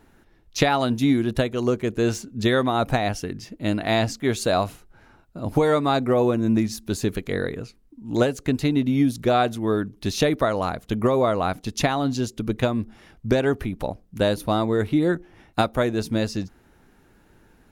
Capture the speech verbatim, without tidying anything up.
challenge you to take a look at this Jeremiah passage and ask yourself, where am I growing in these specific areas? Let's continue to use God's word to shape our life, to grow our life, to challenge us to become better people. That's why we're here. I pray this message